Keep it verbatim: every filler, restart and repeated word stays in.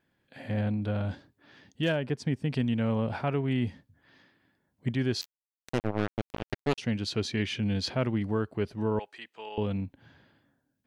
And uh, yeah, it gets me thinking, you know, how do we, we do this work with the Rural Exchange Association is how do we work with rural people and